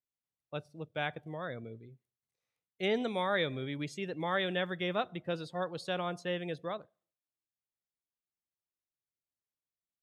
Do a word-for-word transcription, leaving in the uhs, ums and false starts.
Let's look back at the Mario movie. In the Mario movie, we see that Mario never gave up because his heart was set on saving his brother.